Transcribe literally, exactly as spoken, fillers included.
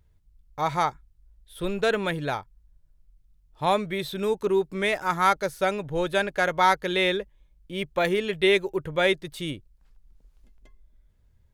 अहा! सुन्दर महिला, हम विष्णुक रूपमे अहाँक सङ्ग भोजन करबाक लेल ई पहिल डेग उठबैत छी।